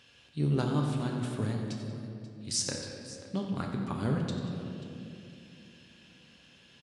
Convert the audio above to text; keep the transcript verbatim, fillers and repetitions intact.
You laugh like a friend, he said, not like a pirate.